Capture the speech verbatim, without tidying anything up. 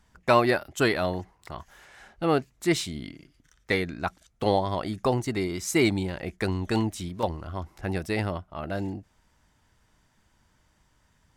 九页最后啊，那么这是第六段吼，伊讲即个生命的光光之梦啦吼，参照这吼啊，咱